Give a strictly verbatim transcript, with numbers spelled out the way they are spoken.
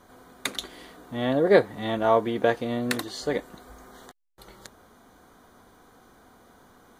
And there we go, and I'll be back in just a second.